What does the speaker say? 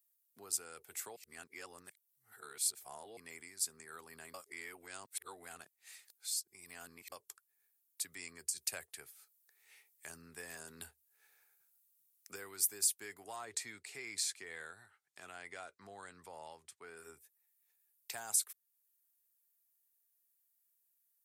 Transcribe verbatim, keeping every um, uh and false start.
was a patrol in the Hers following eighties in the early nineties. Up to being a detective. And then there was this big Y two K scare, and I got more involved with task